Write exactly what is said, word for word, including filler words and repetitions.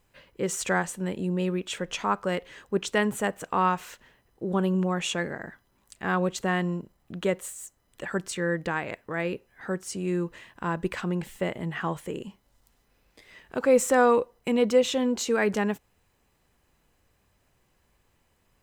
is stress and that you may reach for chocolate, which then sets off wanting more sugar, uh, which then gets hurts your diet, right? Hurts you uh, becoming fit and healthy. Okay, so in addition to identifying